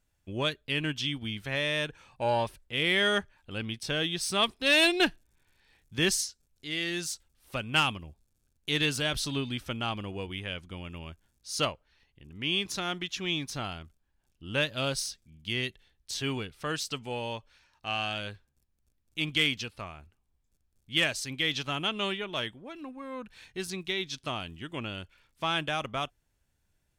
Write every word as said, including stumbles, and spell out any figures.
what energy we've had off air. Let me tell you something. This is phenomenal. It is absolutely phenomenal what we have going on. So, in the meantime, between time, let us get to it. First of all, uh, Engage-a-thon. Yes, Engage-a-thon. I know you're like, what in the world is Engage-a-thon? You're going to find out about